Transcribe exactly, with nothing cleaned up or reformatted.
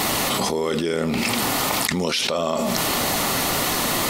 hogy most a